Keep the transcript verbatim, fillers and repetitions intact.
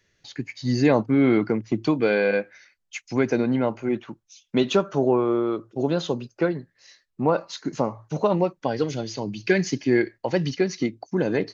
ce que tu utilisais un peu euh, comme crypto, bah, tu pouvais être anonyme un peu et tout. Mais tu vois, pour, euh, pour revenir sur Bitcoin, moi, ce que, enfin, pourquoi moi, par exemple, j'ai investi en Bitcoin, c'est que, en fait, Bitcoin, ce qui est cool avec,